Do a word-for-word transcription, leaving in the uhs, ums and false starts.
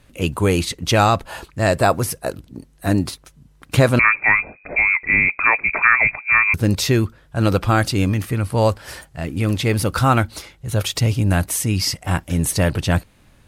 a great job. Uh, that was, uh, and Kevin than to another party. I mean, Fianna Fáil, uh, young James O'Connor is after taking that seat uh, instead. But Jack.